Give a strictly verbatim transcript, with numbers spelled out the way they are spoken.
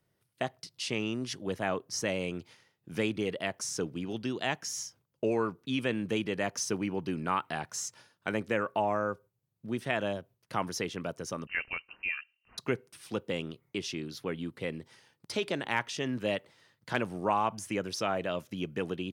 affect change without saying they did X, so we will do X, or even they did X, so we will do not X. I think there are, we've had a conversation about this on the script flipping issues where you can take an action that kind of robs the other side of the ability